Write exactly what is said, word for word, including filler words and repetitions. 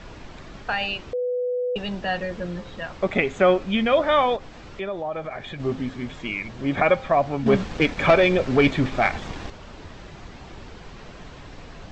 fight even better than the show. Okay, so you know how in a lot of action movies we've seen, we've had a problem with it cutting way too fast.